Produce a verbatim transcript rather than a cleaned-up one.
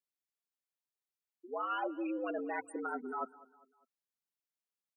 Why do you want to maximize an outcome?